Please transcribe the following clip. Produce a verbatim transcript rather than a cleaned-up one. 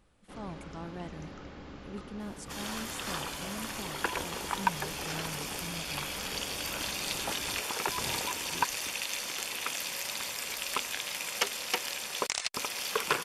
The fault of our rhetoric, that we cannot strongly state and emphatic that the English united another.